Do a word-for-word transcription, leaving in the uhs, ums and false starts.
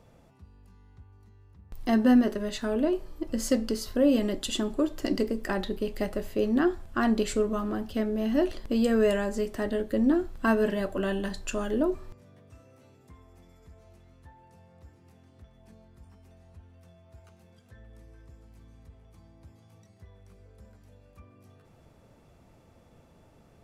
በመጥበሻው ላይ ስድስት ፍሬ የነጭ ሽንኩርት ድቅቅ አድርጌ ከተፌና አንድ የሾርባ ማንኪያ የሚያህል የወይራ ዘይት አድርግና አብሬ አቁላላቸዋለሁ።